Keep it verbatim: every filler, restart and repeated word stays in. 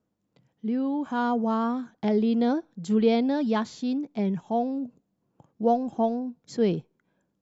Lui Hah Wah Elena Juliana Yasin and Hong Wong Hong Suen